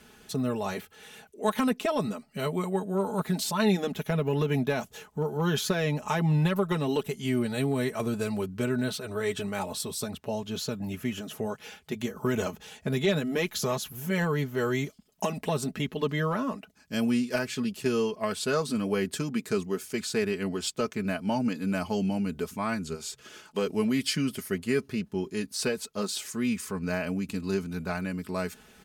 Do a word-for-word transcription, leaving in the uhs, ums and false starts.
in their life, we're kind of killing them. You know, we're, we're, we're consigning them to kind of a living death. We're, we're saying, I'm never going to look at you in any way other than with bitterness and rage and malice. Those things Paul just said in Ephesians four to get rid of. And again, it makes us very, very unpleasant people to be around. And we actually kill ourselves in a way, too, because we're fixated and we're stuck in that moment, and that whole moment defines us. But when we choose to forgive people, it sets us free from that, and we can live in a dynamic life.